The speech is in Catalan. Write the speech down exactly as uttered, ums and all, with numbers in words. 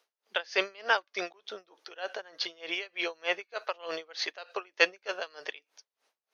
Recentment ha obtingut un doctorat en enginyeria biomèdica per la Universitat Politècnica de Madrid.